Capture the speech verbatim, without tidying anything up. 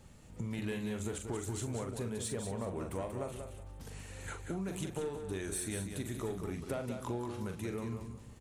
Milenios después de su muerte, Nessie Amon ha vuelto a hablar. Un equipo de científicos británicos metieron